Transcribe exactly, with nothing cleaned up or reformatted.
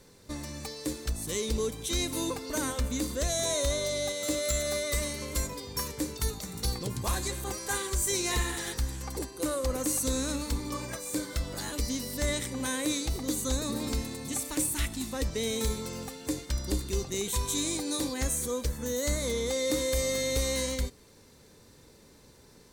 sem motivo pra viver. Não pode fantasiar o coração pra viver na ilusão, disfarçar que vai bem, porque o destino é sofrer.